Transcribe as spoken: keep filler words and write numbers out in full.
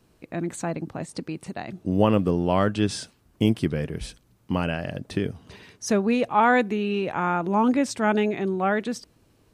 an exciting place to be today. One of the largest incubators, might I add, too. So we are the uh, longest running and largest